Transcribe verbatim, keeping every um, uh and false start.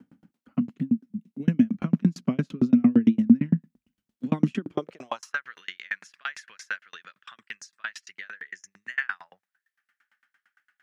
pumpkin. Wait a minute, pumpkin spice wasn't already in there? Well, I'm sure pumpkin was separately and spice was separately, but pumpkin spice together is now